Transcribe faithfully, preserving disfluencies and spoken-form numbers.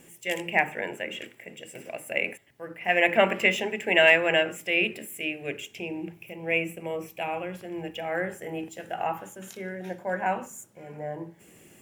Jen Catherine's, I should could just as well say. We're having a competition between Iowa and Iowa State to see which team can raise the most dollars in the jars in each of the offices here in the courthouse. And then